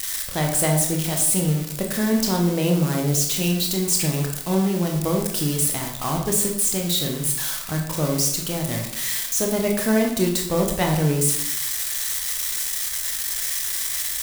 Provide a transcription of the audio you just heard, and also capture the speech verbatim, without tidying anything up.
Plex. As we have seen, the current on the main line is changed in strength only when both keys at opposite stations are close together, so that a current due to both batteries